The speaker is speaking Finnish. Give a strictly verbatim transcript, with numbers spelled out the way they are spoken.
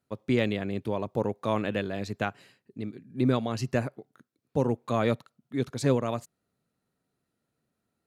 ovat pieniä, niin tuolla porukka on edelleen sitä, nimenomaan sitä porukkaa, jotka, jotka seuraavat